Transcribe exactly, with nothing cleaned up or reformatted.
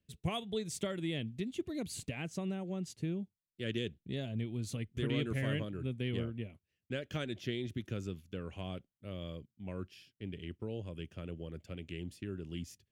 It's probably the start of the end. Didn't you bring up stats on that once too? Yeah, I did. Yeah, and it was like pretty they were under apparent five hundred. That they yeah. were, yeah. That kind of changed because of their hot uh, March into April, how they kind of won a ton of games here to at least